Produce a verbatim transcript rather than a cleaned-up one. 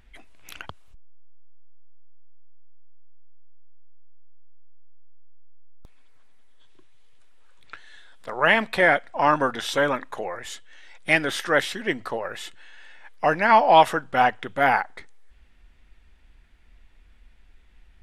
The Ramcat Armored Assailant course and the Stress Shooting course are now offered back to back.